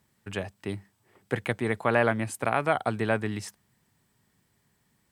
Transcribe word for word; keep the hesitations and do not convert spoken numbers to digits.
progetti per capire qual è la mia strada al di là degli st-